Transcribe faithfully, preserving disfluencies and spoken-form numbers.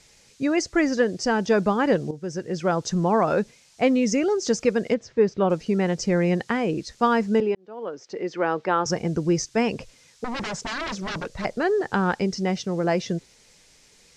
U S President uh, Joe Biden will visit Israel tomorrow, and New Zealand's just given its first lot of humanitarian aid, five million dollars to Israel, Gaza and the West Bank. Well, with us now is Robert Patman, uh, International Relations.